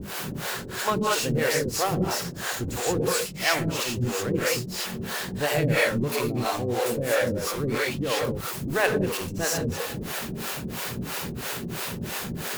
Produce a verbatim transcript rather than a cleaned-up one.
Much to their surprise, the tortoise counted in grace. The hare, looking on whole affair as a great joke, readily consented.